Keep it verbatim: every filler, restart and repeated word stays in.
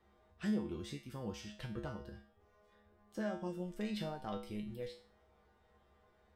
还有有些地方我是看不到的。再来画风非常的倒贴，应该是